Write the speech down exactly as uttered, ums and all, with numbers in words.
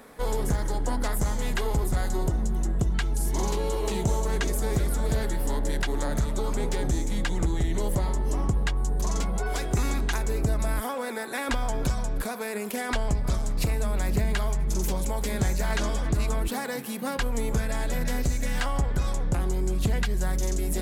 I go back as amigos, I go. Oh, you go where they say it's too heavy for people, and you go make them big gigulu, you know fam. Mm, I pick up my hoe in the Lambo, covered in camo, chains on like Django, two four smoking like Jago. He gon' try to keep up with me, but I let that shit get home. I'm in these trenches, I can't be